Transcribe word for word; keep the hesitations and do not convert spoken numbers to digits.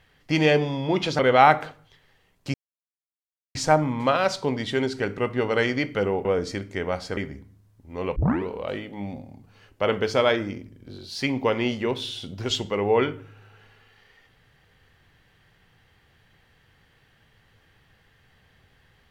Tiene muchas quarterback, quizá más condiciones que el propio Brady, pero voy a decir que va a ser Brady. No lo hay. Para empezar, hay cinco anillos de Super Bowl.